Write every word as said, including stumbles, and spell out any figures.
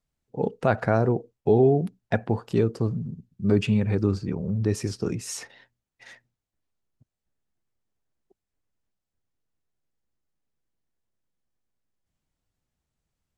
Ou tá caro, ou é porque eu tô... meu dinheiro reduziu. Um desses dois.